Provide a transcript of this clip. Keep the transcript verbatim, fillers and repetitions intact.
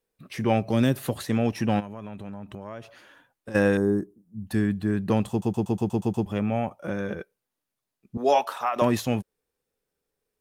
Tu dois en connaître forcément ou tu dois en avoir dans ton entourage, heu, de de d'entrepre vraiment, heu, work hard, ils sont